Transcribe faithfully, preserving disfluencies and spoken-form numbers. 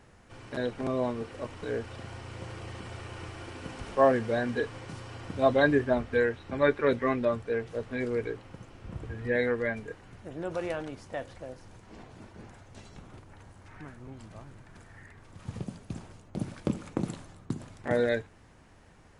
There's another one that's upstairs. Probably Bandit. No, Bandit's downstairs. Somebody throw a drone downstairs. That's maybe what it is. It's Jaeger Bandit. There's nobody on these steps, guys. Alright, guys.